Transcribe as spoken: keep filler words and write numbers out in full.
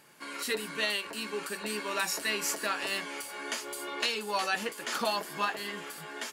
Chitty bang, Evel Knievel, I stay stuntin'. AWOL, I hit the cough button.